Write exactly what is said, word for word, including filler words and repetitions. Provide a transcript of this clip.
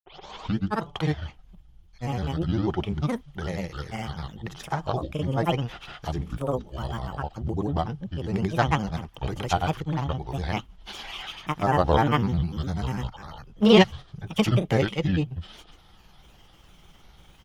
Như một hình thức để phá tổ kinh doanh và dịch vụ và buôn bán để nghĩ rằng với trái phép chức năng của người này và vào năm nhiệt cái thực tế